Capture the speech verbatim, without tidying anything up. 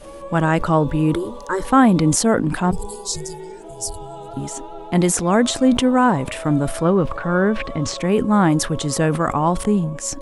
What I call beauty, I find in certain combinations of these qualities, and is largely derived from the flow of curved and straight lines which is over all things.